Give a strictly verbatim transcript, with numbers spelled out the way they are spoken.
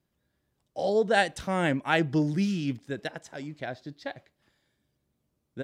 All that time, I believed that that's how you cashed a check.